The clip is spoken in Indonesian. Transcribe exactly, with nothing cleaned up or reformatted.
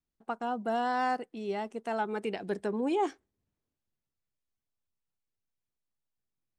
Apa kabar? Iya, kita lama tidak bertemu ya.